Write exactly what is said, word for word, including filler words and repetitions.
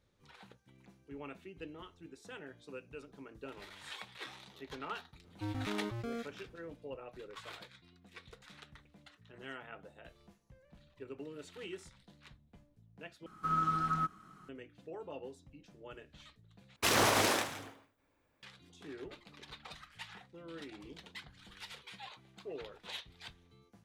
We want to feed the knot through the center so that it doesn't come undone on us. Take the knot, push it through and pull it out the other side. And there I have the head. Give the balloon a squeeze. Next one, I'm going to make four bubbles, each one inch. Two, three, four.